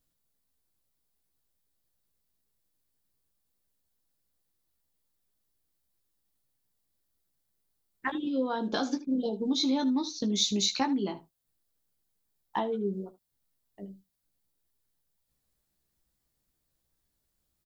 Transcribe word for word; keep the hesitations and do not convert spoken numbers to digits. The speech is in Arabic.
ايوه، انت قصدك الرموش اللي هي النص، مش مش كامله. ايوه.